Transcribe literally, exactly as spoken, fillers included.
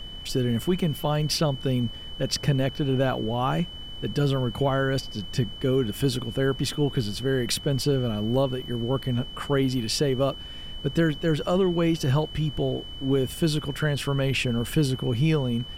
And if we can find something that's connected to that why, that doesn't require us to, to go to physical therapy school because it's very expensive, and I love that you're working crazy to save up. But there's there's other ways to help people with physical transformation or physical healing